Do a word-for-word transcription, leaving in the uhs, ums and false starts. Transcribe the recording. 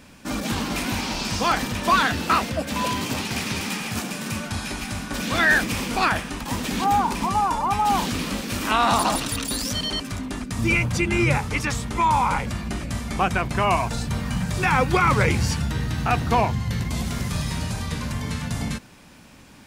Fire! Fire! Ow! Fire! Fire! Ah! The engineer is a spy! But of course. No worries! Of course.